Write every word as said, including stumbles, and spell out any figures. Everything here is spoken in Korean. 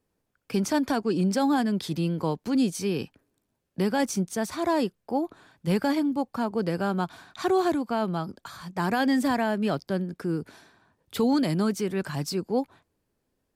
괜찮다고 인정하는 길인 것 뿐이지 내가 진짜 살아있고 내가 행복하고 내가 막 하루하루가 막 아, 나라는 사람이 어떤 그 좋은 에너지를 가지고